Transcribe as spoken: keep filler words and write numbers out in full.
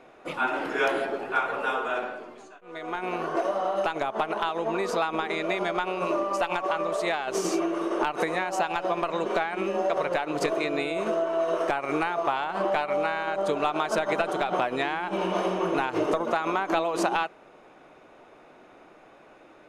Anugerah tahun baru. Memang tanggapan alumni selama ini memang sangat antusias, artinya sangat memerlukan keberadaan masjid ini. Karena apa? Karena jumlah massa kita juga banyak. Nah, terutama kalau saat